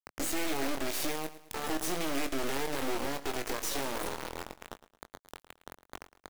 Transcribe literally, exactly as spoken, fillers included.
diminuer de l'un à moment pénétration.